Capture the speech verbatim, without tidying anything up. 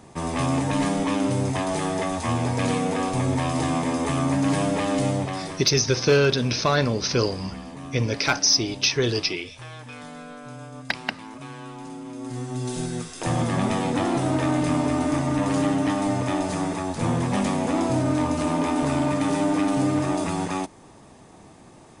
It is the third and final film in the Qatsi trilogy.